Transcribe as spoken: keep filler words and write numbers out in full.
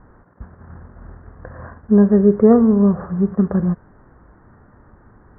Назови первую в алфавитном порядке.